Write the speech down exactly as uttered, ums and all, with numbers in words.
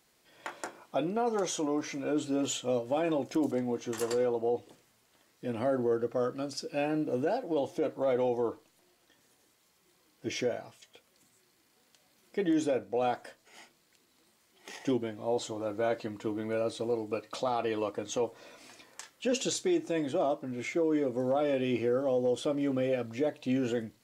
Another solution is this uh, vinyl tubing, which is available in hardware departments, and that will fit right over the shaft. You could use that black tubing also, that vacuum tubing, but that's a little bit cloudy looking. So just to speed things up and to show you a variety here, although some of you may object to using